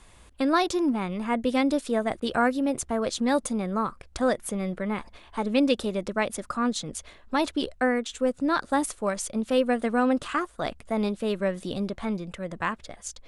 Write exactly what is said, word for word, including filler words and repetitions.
Enlightened men had begun to feel that the arguments by which Milton and Locke, Tillotson and Burnet had vindicated the rights of conscience might be urged with not less force in favor of the Roman Catholic than in favor of the Independent or the Baptist.